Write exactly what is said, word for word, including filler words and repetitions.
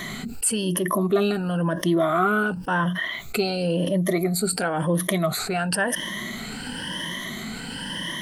Sí, que cumplan la normativa A P A, que entreguen sus trabajos, que no sean, ¿sabes?